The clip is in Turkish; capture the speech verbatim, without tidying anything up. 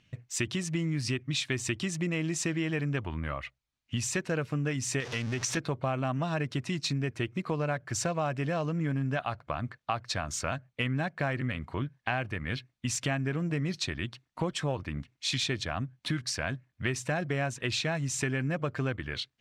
sekiz bin yüz yetmiş ve sekiz bin elli seviyelerinde bulunuyor. Hisse tarafında ise endekste toparlanma hareketi içinde teknik olarak kısa vadeli alım yönünde Akbank, Akçansa, Emlak Gayrimenkul, Erdemir, İskenderun Demirçelik, Koç Holding, Şişecam, Türksel, Vestel Beyaz Eşya hisselerine bakılabilir.